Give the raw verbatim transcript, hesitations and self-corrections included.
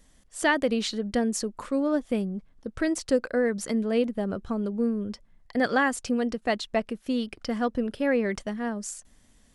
Sad that he should have done so cruel a thing, the prince took herbs and laid them upon the wound, and at last he went to fetch Bécafigue to help him carry her to the house.